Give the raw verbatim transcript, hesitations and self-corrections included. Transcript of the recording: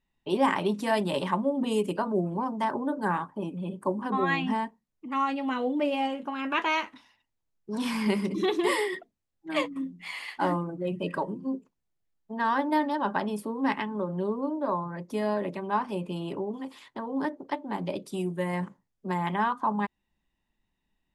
Nghĩ lại đi chơi vậy không uống bia thì có buồn quá không ta, uống nước ngọt thì thì cũng hơi buồn Thôi, ha. thôi nhưng mà uống bia công an bắt á. ờ vậy thì cũng nói, nếu nếu mà phải đi xuống mà ăn đồ nướng đồ rồi chơi rồi trong đó thì thì uống, nó uống ít ít mà để chiều về mà nó không